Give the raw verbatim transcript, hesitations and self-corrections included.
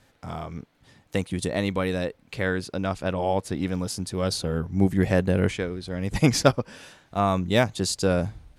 Um, thank you to anybody that cares enough at all to even listen to us or move your head at our shows or anything. So, um, yeah, just uh,